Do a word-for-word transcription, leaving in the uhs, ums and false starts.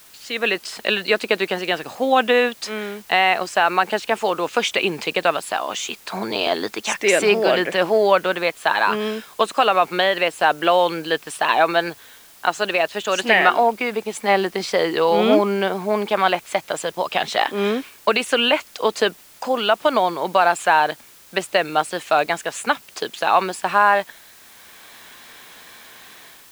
ser väldigt, eller jag tycker att du kan se ganska hård ut. Mm. Eh, och så här, man kanske kan få då första intrycket av att säga, åh shit, hon är lite kaxig Stenhård. och lite hård och du vet så här. Mm. Och så kollar man på mig, du vet så här blond, lite så här, ja men alltså du vet, förstår du, tänker man, åh gud vilken snäll liten tjej och mm. hon, hon kan man lätt sätta sig på kanske. Mm. Och det är så lätt att typ kolla på någon och bara så här bestämma sig för ganska snabbt typ så här, ja men så här